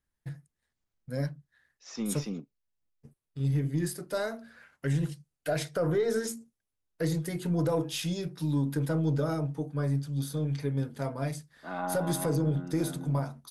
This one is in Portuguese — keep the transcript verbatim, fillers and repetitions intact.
né? Sim, Só que sim. em revista tá, a gente acho que talvez a gente tenha que mudar o título, tentar mudar um pouco mais a introdução, incrementar mais. Sabe, fazer um texto com Ah, uma,